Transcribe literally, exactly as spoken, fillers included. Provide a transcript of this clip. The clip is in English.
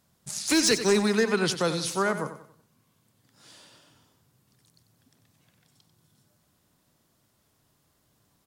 Physically, we live in His presence forever.